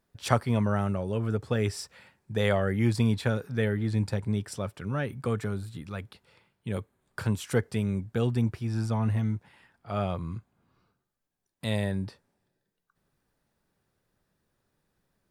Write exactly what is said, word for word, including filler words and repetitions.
chucking them around all over the place. They are using each other. They are using techniques left and right. Gojo's like, you know, constricting building pieces on him. Um, and